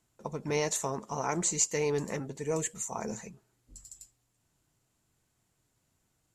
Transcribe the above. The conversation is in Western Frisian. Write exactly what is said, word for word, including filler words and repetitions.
op it mêd fan alarmsystemen en bedriuwsbefeiliging.